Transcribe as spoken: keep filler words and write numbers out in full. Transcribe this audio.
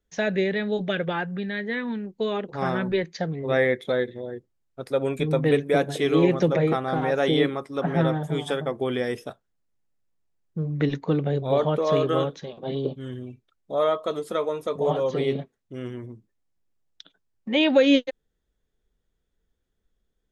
पैसा दे रहे हैं वो बर्बाद भी ना जाए उनको, और खाना हाँ, भी अच्छा मिल जाए। Right right right. मतलब उनकी तबीयत भी बिल्कुल भाई, अच्छी रहो, ये तो मतलब भाई खाना, मेरा काफी। ये मतलब हाँ मेरा हाँ फ्यूचर का हाँ, गोल है ऐसा। बिल्कुल भाई, और तो बहुत सही और बहुत सही भाई। हम्म हम्म। और आपका दूसरा कौन सा गोल बहुत और ये? सही है। हम्म हम्म हम्म। नहीं वही